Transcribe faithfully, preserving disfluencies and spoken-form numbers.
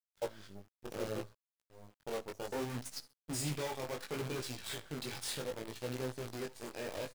Und sie braucht aber Credibility. Die hat sie aber nicht, weil die ganze Zeit jetzt in A I